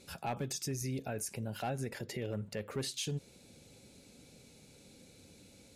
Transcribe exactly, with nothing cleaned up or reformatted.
arbeitete sie als Generalsekretärin der Christian